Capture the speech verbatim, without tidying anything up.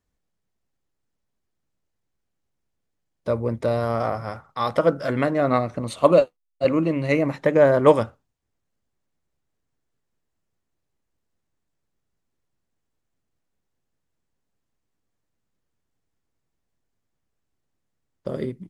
طب وانت، اعتقد المانيا، انا كانوا صحابي قالوا لي ان هي محتاجة لغة. طيب